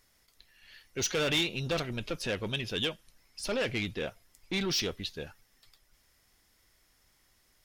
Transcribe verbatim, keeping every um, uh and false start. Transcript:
Euskarari indarrak metatzea komeni zaio, zaleak egitea, ilusioa piztea.